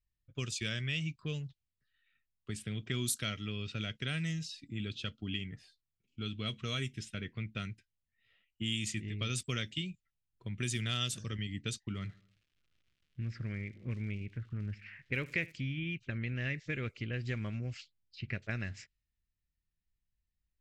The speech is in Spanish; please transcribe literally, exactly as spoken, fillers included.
por Ciudad de México, pues tengo que buscar los alacranes y los chapulines. Los voy a probar y te estaré contando. Y si te Sí, pasas por aquí, cómprese unas hormiguitas culón. unas hormi- hormiguitas con unas. Creo que aquí también hay, pero aquí las llamamos chicatanas.